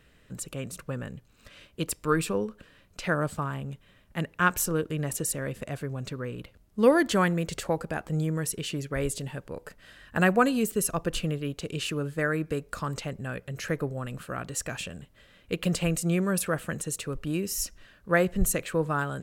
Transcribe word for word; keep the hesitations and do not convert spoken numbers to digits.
against women. It's brutal, terrifying, and absolutely necessary for everyone to read. Laura joined me to talk about the numerous issues raised in her book, and I want to use this opportunity to issue a very big content note and trigger warning for our discussion. It contains numerous references to abuse, rape and sexual violence